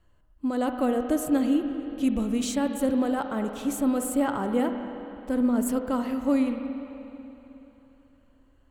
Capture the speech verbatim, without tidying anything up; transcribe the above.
मला कळतच नाही की भविष्यात जर मला आणखी समस्या आल्या तर माझं काय होईल.